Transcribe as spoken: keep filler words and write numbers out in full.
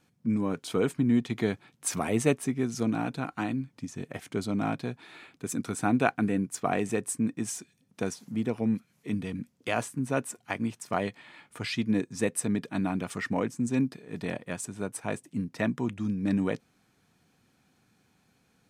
nur zwölfminütige, zweisätzige Sonate ein, diese F-Dur-Sonate. Das Interessante an den zwei Sätzen ist, dass wiederum in dem ersten Satz eigentlich zwei verschiedene Sätze miteinander verschmolzen sind. Der erste Satz heißt In tempo d'un menuet.